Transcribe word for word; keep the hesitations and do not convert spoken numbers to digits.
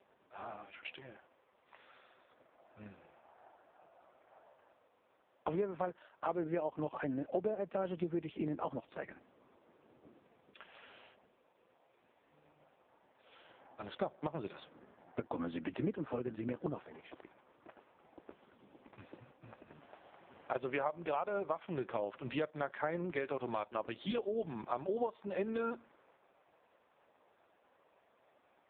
Ah, ich verstehe. Hm. Auf jeden Fall haben wir auch noch eine Oberetage, die würde ich Ihnen auch noch zeigen. Alles klar, machen Sie das. Kommen Sie bitte mit und folgen Sie mir unauffällig. Also wir haben gerade Waffen gekauft und die hatten da keinen Geldautomaten. Aber hier oben, am obersten Ende